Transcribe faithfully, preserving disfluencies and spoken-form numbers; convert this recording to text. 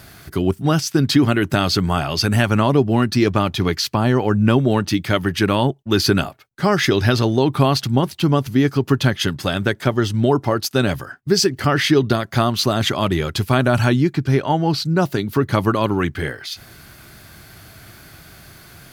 with less than two hundred thousand miles and have an auto warranty about to expire or no warranty coverage at all? Listen up. CarShield has a low-cost month-to-month vehicle protection plan that covers more parts than ever. Visit carshield.com slash audio to find out how you could pay almost nothing for covered auto repairs.